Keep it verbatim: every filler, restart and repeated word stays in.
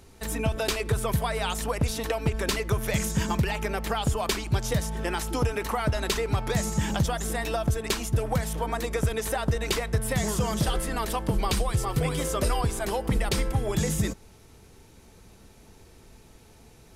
You know the niggas on fire, I swear this shit don't make a nigga vex. I'm black and I'm proud, so I beat my chest. Then I stood in the crowd and I did my best. I tried to send love to the east and west, but my niggas in the south didn't get the text. So I'm shouting on top of my voice, making some noise and hoping that people will listen.